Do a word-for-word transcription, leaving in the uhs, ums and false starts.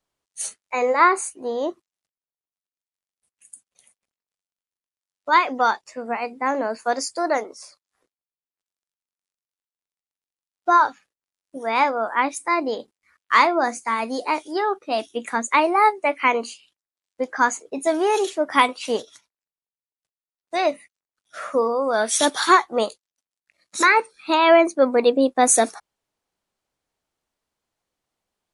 And lastly, whiteboard to write down notes for the students. Fourth, where will I study? I will study at U K because I love the country, because it's a beautiful country. Fifth, who will support me? My parents will be the people support